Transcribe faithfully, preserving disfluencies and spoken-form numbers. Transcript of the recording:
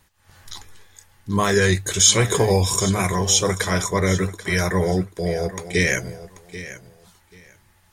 Mae eu crysau coch yn aros ar y cae chwarae rygbi ar ôl bob gêm.